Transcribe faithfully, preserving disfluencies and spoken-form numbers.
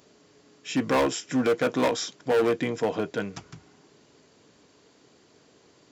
She browsed through the catalogues while waiting for her turn